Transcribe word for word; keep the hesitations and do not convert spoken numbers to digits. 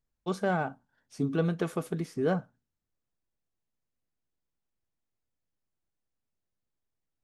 O sea, simplemente fue felicidad.